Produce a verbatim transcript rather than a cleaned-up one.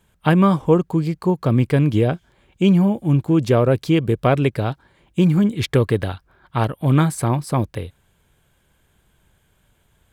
ᱟᱭᱢᱟ ᱦᱚᱲ ᱠᱚᱜᱮ ᱠᱚ ᱠᱟᱹᱢᱤ ᱠᱟᱱ ᱜᱮᱭᱟ ᱾ ᱤᱧᱦᱚᱸ ᱩᱱᱠᱩ ᱡᱟᱣᱨᱟᱠᱤᱭᱟᱹ ᱵᱮᱯᱟᱨ ᱞᱮᱠᱟ ᱤᱧᱦᱚᱸᱧ ᱥᱴᱚᱠ ᱮᱫᱟ ᱾ ᱟᱨ ᱚᱱᱟ ᱥᱟᱣ ᱥᱟᱣᱛᱮ